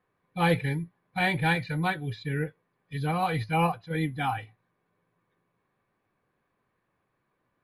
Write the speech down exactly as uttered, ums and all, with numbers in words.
Bacon, pancakes and maple syrup is a hearty start to any day.